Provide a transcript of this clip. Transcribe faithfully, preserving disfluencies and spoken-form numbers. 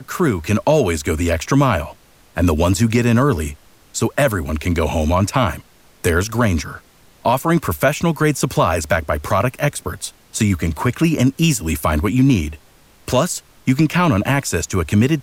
crew can always go the extra mile, and the ones who get in early so everyone can go home on time. There's Grainger, offering professional-grade supplies backed by product experts so you can quickly and easily find what you need. Plus, you can count on access to a committed